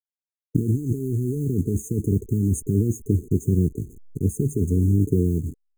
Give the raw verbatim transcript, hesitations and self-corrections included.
Можна було говорити, що торкнули столичку і черити. Ось це вже не діяло.